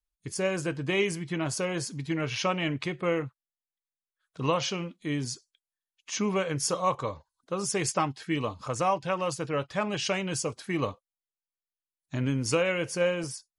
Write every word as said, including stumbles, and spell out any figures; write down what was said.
it says that the days between Aseres, between Rosh Hashanah and Kippur, the Lashon is Tshuva and Sa'aka. It doesn't say Stam Tefillah. Chazal tell us that there are ten Lashonos of Tefillah. And in Zohar it says